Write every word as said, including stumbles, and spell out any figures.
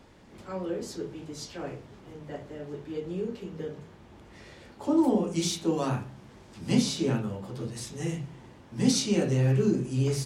ours would be destroyed and that there would be a new kingdom. この意思とはメシアのことですね。メシアであるイエス